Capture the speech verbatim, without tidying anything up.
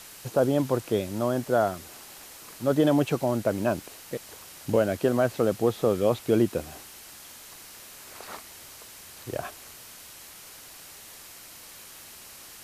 Está bien porque no entra, no tiene mucho contaminante. Bueno, aquí el maestro le puso dos piolitas. Ya.